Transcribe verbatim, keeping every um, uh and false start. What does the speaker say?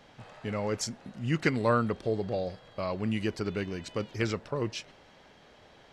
You know, it's you can learn to pull the ball uh, when you get to the big leagues, but his approach